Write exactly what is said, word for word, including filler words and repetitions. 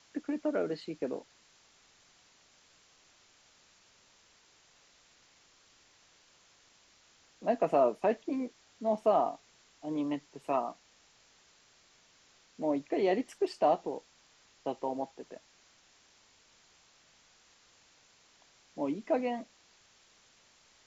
ってくれたら嬉しいけど。なんかさ、最近のさ、アニメってさ、もう一回やり尽くした後だと思ってて。もういい加減、